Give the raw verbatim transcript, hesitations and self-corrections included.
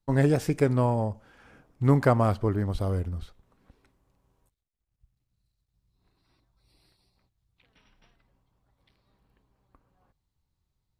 Con ella sí que no, nunca más volvimos a vernos.